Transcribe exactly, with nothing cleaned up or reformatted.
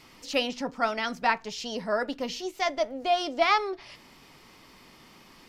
changed her pronouns back to she, her, because she said that they, them